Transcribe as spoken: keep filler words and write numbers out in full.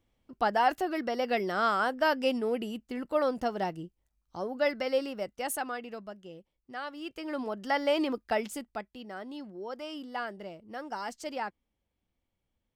ಪದಾರ್ಥಗಳ್ ಬೆಲೆಗಳ್ನ ಆಗಾಗ್ಗೆ ನೋಡಿ ತಿಳ್ಕೊಳೋಂಥವ್ರಾಗಿ, ಅವ್ಗಳ್ ಬೆಲೆಲಿ ವ್ಯತ್ಯಾಸ ಮಾಡಿರೋ ಬಗ್ಗೆ ನಾವ್ ಈ ತಿಂಗ್ಳು ಮೊದ್ಲಲ್ಲೇ ನಿಮ್ಗ್ ಕಳ್ಸಿದ್ ಪಟ್ಟಿನ ನೀವ್ ಓದೇ ಇಲ್ಲ ಅಂದ್ರೆ ನಂಗ್ ಆಶ್ಚರ್ಯ ಆಗ್ತಿದೆ.